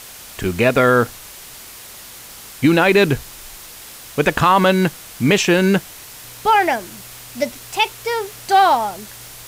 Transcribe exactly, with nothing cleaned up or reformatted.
together, united, with a common mission. Barnum, the detective dog.